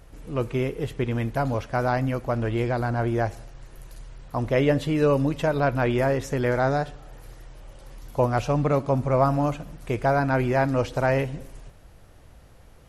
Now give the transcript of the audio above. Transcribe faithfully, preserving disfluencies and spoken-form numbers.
lo que experimentamos cada año cuando llega la Navidad. Aunque hayan sido muchas las Navidades celebradas, con asombro comprobamos que cada Navidad nos trae